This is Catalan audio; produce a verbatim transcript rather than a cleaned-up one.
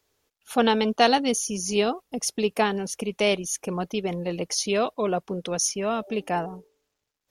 Fonamentar la decisió explicant els criteris que motiven l'elecció o la puntuació aplicada.